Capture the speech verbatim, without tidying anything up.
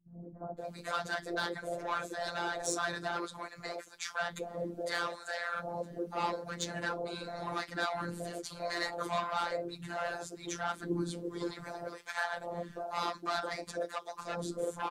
We contacted back and forth, and I decided that I was going to make the trek down there, um, which ended up being more like an hour and fifteen minute car ride because the traffic was really, really, really bad. Um, but I took a couple clips from